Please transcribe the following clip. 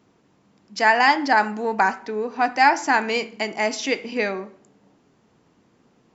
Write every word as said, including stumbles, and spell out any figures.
Jalan Jambu Batu Hotel Summit and Astrid Hill